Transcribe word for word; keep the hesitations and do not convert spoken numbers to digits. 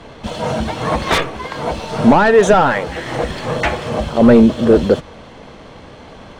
My design. I mean, the, the